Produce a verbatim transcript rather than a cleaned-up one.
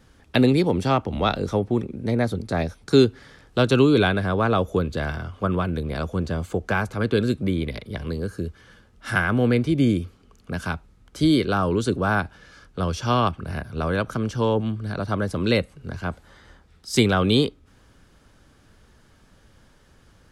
อันนึงที่ผมชอบผมว่าเออเขาพูดได้น่าสนใจคือเราจะรู้อยู่แล้วนะฮะว่าเราควรจะวันๆหนึ่งเนี่ยเราควรจะโฟกัสทำให้ตัวเองรู้สึกดีเนี่ยอย่างหนึ่งก็คือหาโมเมนต์ที่ดีนะครับที่เรารู้สึกว่าเราชอบนะฮะเราได้รับคำชมนะฮะเราทำอะไรสำเร็จนะครับสิ่งเหล่านี้